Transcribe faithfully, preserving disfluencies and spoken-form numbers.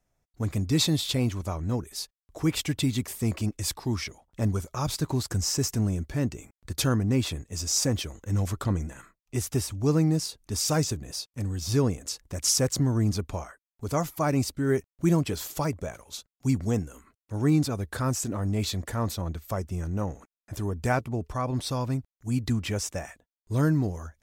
When conditions change without notice, quick strategic thinking is crucial, and with obstacles consistently impending, determination is essential in overcoming them. It's this willingness, decisiveness, and resilience that sets Marines apart. With our fighting spirit, we don't just fight battles, we win them. Marines are the constant our nation counts on to fight the unknown, and through adaptable problem solving, we do just that. Learn more